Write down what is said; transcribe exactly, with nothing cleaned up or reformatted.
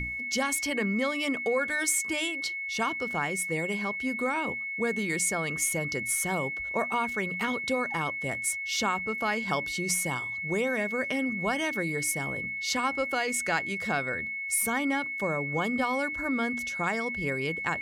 Just hit a million orders stage? Shopify's there to help you grow. Whether you're selling scented soap or offering outdoor outfits, Shopify helps you sell. Wherever and whatever you're selling, Shopify's got you covered. Sign up for a one dollar per month trial period at